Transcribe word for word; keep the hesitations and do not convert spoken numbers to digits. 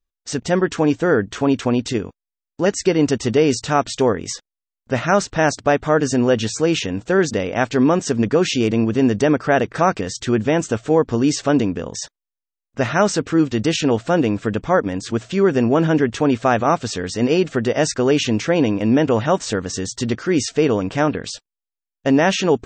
September twenty-third, twenty twenty-two. Let's get into today's top stories. The House passed bipartisan legislation Thursday after months of negotiating within the Democratic caucus to advance the four police funding bills. The House approved additional funding for departments with fewer than one hundred twenty-five officers and aid for de-escalation training and mental health services to decrease fatal encounters. A national